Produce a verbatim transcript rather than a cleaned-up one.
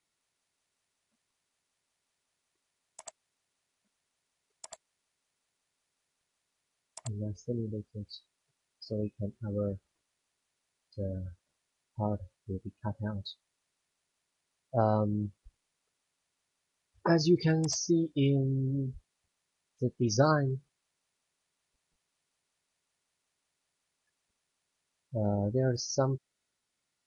Isolated silicon however, the part will be cut out. Um, as you can see in the design, uh, there are some